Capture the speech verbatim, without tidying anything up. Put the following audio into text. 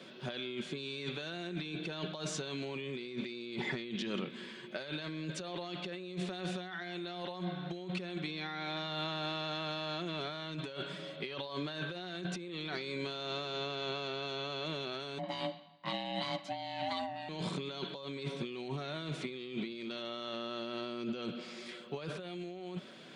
هل في ذلك قسم لذي حجر ألم تر كيف فعل ربك بعاد إرم ذات العماد يخلق مثلها في البلاد وثمود